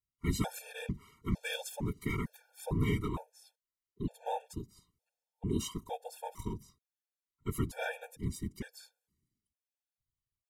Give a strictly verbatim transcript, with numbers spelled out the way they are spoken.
is een beeld van de kerk van Nederland, ontmanteld, losgekoppeld van God, een verdwijnend instituut.